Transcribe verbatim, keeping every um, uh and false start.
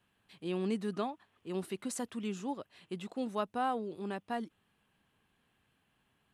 Et on est dedans et on fait que ça tous les jours. Et du coup, on voit pas ou on n'a pas